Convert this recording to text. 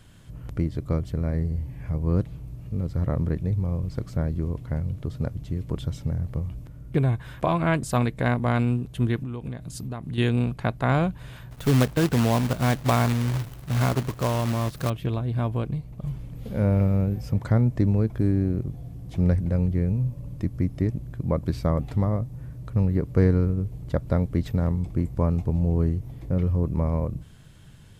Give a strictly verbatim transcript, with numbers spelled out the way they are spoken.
ពីសាកលវិទ្យាល័យ Harvard នៅសហរដ្ឋអាមេរិកនេះមកសិក្សាយកខាងទស្សនវិជ្ជាពុទ្ធសាសនាបងគឺណាព្រះអង្គអាចសង្ឃលេខាបានជម្រាបលោកអ្នកស្ដាប់យើងថាតើធ្វើម៉េចទៅតម្រាំទៅអាចបានមហារូបករណ៍មកសាកលវិទ្យាល័យ Harvard នេះបងអឺសំខាន់ទីមួយគឺចំណេះដឹងយើងទីពីរទៀតគឺបទពិសោធន៍ថ្មក្នុងរយៈពេលចាប់តាំងពីឆ្នាំពីរពាន់ប្រាំមួយរហូតមក